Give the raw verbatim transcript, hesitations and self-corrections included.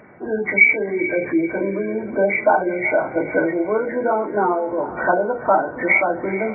Interesting if you can read this by yourself. It says, words you don't know will cut it apart, just like reading